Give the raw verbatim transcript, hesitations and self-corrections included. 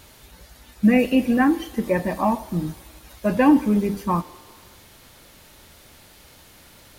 They eat lunch together often, but don't really talk.